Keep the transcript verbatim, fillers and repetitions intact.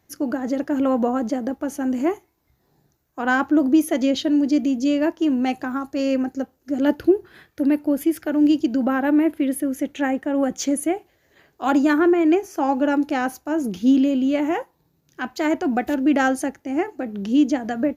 इसको गाजर का हलवा बहुत ज़्यादा पसंद है। और आप लोग भी सजेशन मुझे दीजिएगा कि मैं कहाँ पे मतलब गलत हूँ, तो मैं कोशिश करूँगी कि दोबारा मैं फिर से उसे ट्राई करूँ अच्छे से। और यहाँ मैंने सौ ग्राम के आसपास घी ले लिया है। आप चाहे तो बटर भी डाल सकते हैं, बट घी ज़्यादा बेटर